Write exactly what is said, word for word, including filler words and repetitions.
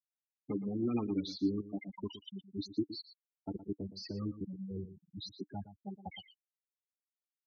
Promoure l'elaboració de recursos lingüístics per potenciar el coneixement musical.